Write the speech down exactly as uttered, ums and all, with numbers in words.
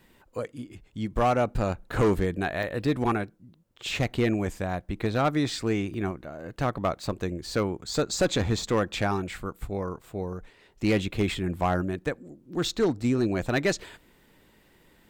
You brought up uh, COVID, and I, I did want to check in with that because obviously, you know, uh, talk about something so, so such a historic challenge for, for for the education environment that we're still dealing with. And I guess